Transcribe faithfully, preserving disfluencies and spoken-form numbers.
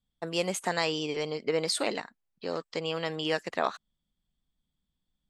también están ahí de, Vene- de Venezuela. Yo tenía una amiga que trabajaba